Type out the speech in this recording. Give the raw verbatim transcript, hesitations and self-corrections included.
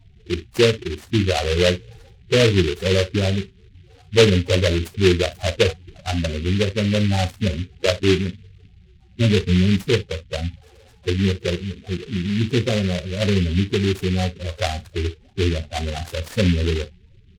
egy csepp és sziváró szerződés alapján vagyonkezelés végezhetett, ebben az ingatlanban más nem. Tehát én ingatlan nem is értettem, hogy miközben az aréna működésének a ká pé végeztámolását semmi a véget.